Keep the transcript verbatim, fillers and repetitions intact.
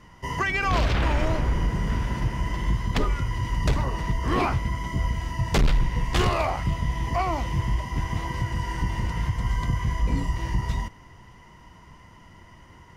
Bring it on!